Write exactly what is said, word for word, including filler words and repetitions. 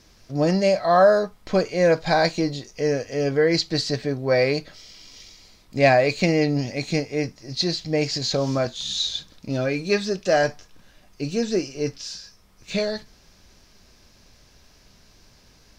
when they are put in a package in a, in a very specific way, yeah, it can it can it, it just makes it so much, you know, it gives it that it gives it its character.